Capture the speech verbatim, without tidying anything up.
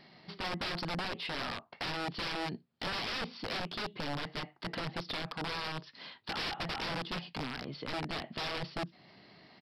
They're down to the matriarch, and, um, and it is in keeping with the, the kind of historical world that I, that I would recognise, and that there are some